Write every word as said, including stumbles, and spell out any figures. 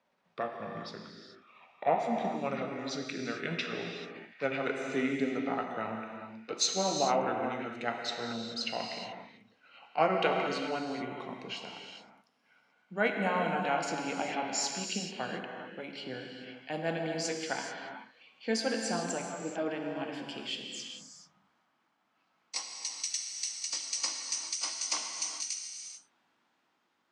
background music. Often people want to have music in their intro, then have it fade in the background, but swell louder when you have gaps where no one is talking. Autoduck is one way to accomplish that. Right now in Audacity, I have a speaking part right here, and then a music track. Here's what it sounds like without any modifications.